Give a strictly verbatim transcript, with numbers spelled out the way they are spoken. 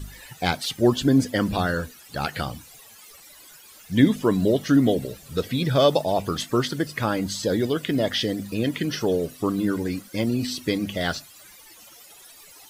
at sportsmans empire dot com. New from Moultrie Mobile, the Feed Hub offers first-of-its-kind cellular connection and control for nearly any spin cast.